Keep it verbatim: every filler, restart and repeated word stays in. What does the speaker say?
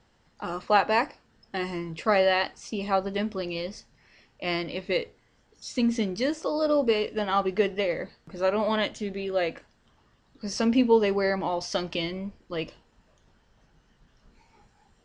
uh, flat back and try that, see how the dimpling is, and if it sinks in just a little bit, then I'll be good there, because I don't want it to be like, because some people, they wear them all sunk in, like,